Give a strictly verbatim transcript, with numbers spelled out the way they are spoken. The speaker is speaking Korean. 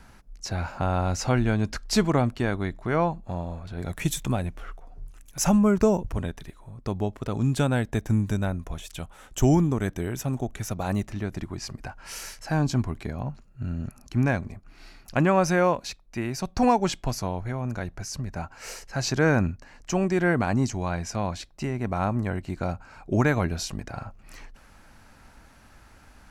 자, 아, 설 연휴 특집으로 함께하고 있고요. 어, 저희가 퀴즈도 많이 풀고 선물도 보내드리고 또 무엇보다 운전할 때 든든한 벗이죠. 좋은 노래들 선곡해서 많이 들려드리고 있습니다. 사연 좀 볼게요. 음, 김나영님, 안녕하세요. 식디, 소통하고 싶어서 회원 가입했습니다. 사실은 쫑디를 많이 좋아해서 식디에게 마음 열기가 오래 걸렸습니다.